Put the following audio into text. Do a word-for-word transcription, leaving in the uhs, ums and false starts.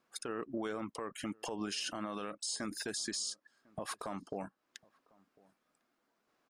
Thereafter, William Perkin published another synthesis of camphor.